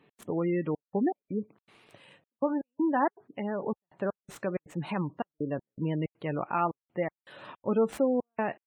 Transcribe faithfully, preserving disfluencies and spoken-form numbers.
står ju då på mig. Så kommer vi in där och sätter oss, ska vi liksom hämta bilen med nyckel och allt det. Och då så